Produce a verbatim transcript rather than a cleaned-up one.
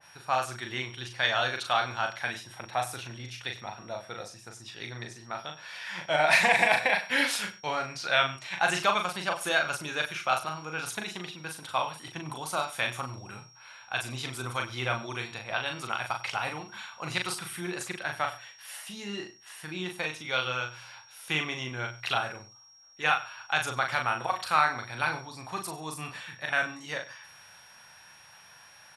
Phase gelegentlich Kajal getragen hat, kann ich einen fantastischen Lidstrich machen dafür, dass ich das nicht regelmäßig mache. Äh, und ähm, also ich glaube, was mich auch sehr, was mir sehr viel Spaß machen würde, das finde ich nämlich ein bisschen traurig. Ich bin ein großer Fan von Mode. Also nicht im Sinne von jeder Mode hinterherrennen, sondern einfach Kleidung. Und ich habe das Gefühl, es gibt einfach viel vielfältigere feminine Kleidung. Ja, also man kann mal einen Rock tragen, man kann lange Hosen, kurze Hosen. Ähm, hier,